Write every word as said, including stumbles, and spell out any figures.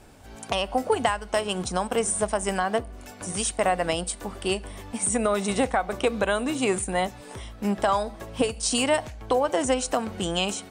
É, com cuidado, tá, gente? Não precisa fazer nada desesperadamente, porque senão a gente acaba quebrando o giz, né? Então, retira todas as tampinhas